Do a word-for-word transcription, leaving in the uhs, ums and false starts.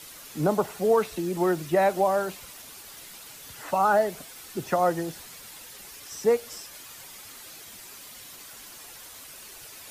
Number four seed were the Jaguars. Five, the Chargers. Six,